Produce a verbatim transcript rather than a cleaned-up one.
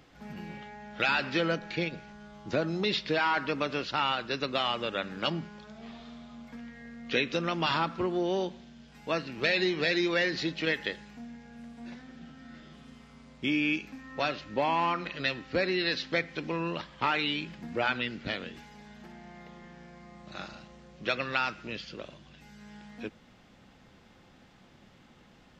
Rajyalakshmi धर्मिष्ठयाजवचसा जतगादरन्नम. Chaitanya Mahaprabhu was very, very well situated. He was born in a very respectable, high Brahmin family. Uh, Jagannath Mishra.